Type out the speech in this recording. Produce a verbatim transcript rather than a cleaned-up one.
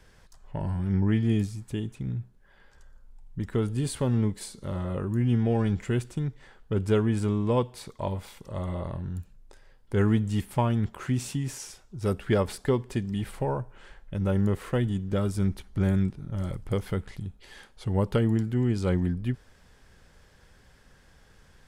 Oh, I'm really hesitating because this one looks uh, really more interesting, but there is a lot of um, very defined creases that we have sculpted before, and I'm afraid it doesn't blend uh, perfectly. So what I will do is I will do